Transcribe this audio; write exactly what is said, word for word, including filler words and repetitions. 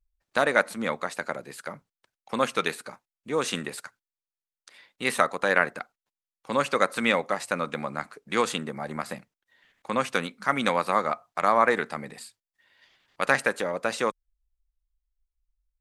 誰が罪を犯したからですか？この人ですか？両親ですか？イエスは答えられた。この人が罪を犯したのでもなく、両親でもありません。この人に神の技が現れるためです。私たちは私を